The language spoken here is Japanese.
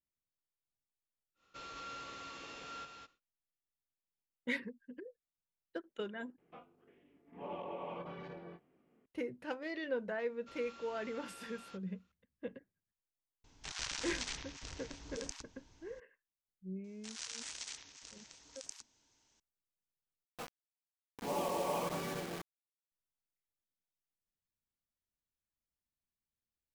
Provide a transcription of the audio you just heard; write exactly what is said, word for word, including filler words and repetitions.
ちょっとなんて食べるのだいぶ抵抗あります、それ。ええ。